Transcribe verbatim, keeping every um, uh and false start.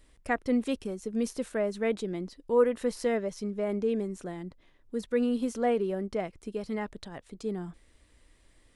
Captain Vickers of Mister Frere's regiment, ordered for service in Van Diemen's Land, was bringing his lady on deck to get an appetite for dinner.